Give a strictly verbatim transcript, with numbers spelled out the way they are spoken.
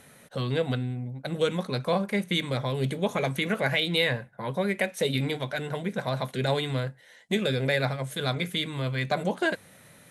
Thường á mình anh quên mất là có cái phim mà họ người Trung Quốc họ làm phim rất là hay nha, họ có cái cách xây dựng nhân vật anh không biết là họ học từ đâu, nhưng mà nhất là gần đây là họ làm cái phim mà về Tam Quốc á.